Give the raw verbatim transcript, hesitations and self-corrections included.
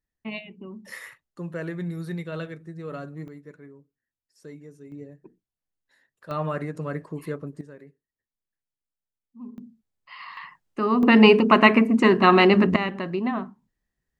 है तो। तुम पहले भी न्यूज ही निकाला करती थी और आज भी वही कर रही हो। सही है सही है। काम आ रही है तुम्हारी खुफिया पंक्ति सारी। तो फिर नहीं तो पता कैसे चलता, मैंने बताया तभी ना।